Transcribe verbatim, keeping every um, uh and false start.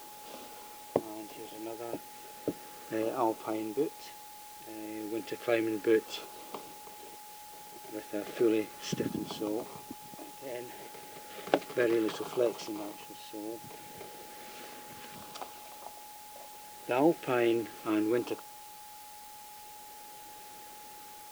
And here's another uh, alpine boot, uh, winter climbing boot with a fully stiffened sole. Again, very little flex in the actual sole. The alpine and winter